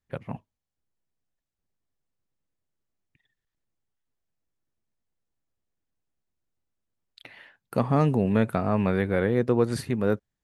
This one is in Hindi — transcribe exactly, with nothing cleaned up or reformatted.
कर रहा हूँ। कहाँ घूमे, कहाँ मजे करे, ये तो बस इसकी मदद